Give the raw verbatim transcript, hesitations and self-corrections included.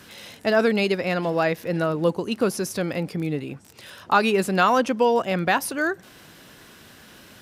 and other native animal life in the local ecosystem and community. Augie is a knowledgeable ambassador